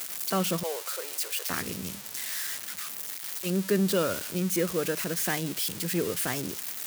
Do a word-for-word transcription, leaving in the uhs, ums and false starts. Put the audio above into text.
到时候我可以就是打给您，您跟着您结合着他的翻译听，就是有个翻译，